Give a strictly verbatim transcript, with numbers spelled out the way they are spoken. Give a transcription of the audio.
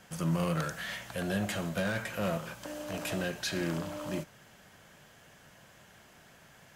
the motor, and then come back up and connect to the